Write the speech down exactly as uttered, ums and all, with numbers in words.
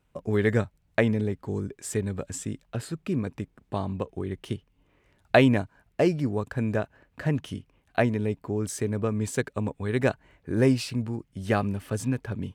ꯑꯣꯏꯔꯒ ꯑꯩꯅ ꯂꯩꯀꯣꯜ ꯁꯦꯟꯅꯕ ꯑꯁꯤ ꯑꯁꯨꯛꯀꯤ ꯃꯇꯤꯛ ꯄꯥꯝꯕ ꯑꯣꯏꯔꯛꯈꯤ꯫ ꯑꯩꯅ ꯑꯩꯒꯤ ꯋꯥꯈꯟꯗ ꯈꯟꯈꯤ ꯑꯩꯅ ꯂꯩꯀꯣꯜ ꯁꯦꯟꯅꯕ ꯃꯤꯁꯛ ꯑꯃ ꯑꯣꯏꯔꯒ ꯂꯩꯁꯤꯡꯕꯨ ꯌꯥꯝꯅ ꯐꯖꯅ ꯊꯝꯃꯤ꯫